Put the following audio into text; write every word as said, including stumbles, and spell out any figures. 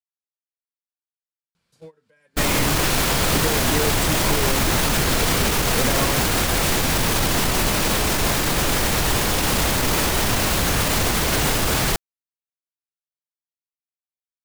Or the bad name.